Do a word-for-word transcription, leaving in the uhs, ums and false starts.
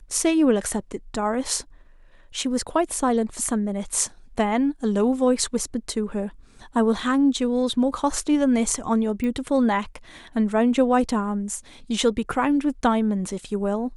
Say you will accept it, Doris." She was quite silent for some minutes. Then a low voice whispered to her, "I will hang jewels more costly than this on your beautiful neck and round your white arms. You shall be crowned with diamonds, if you will."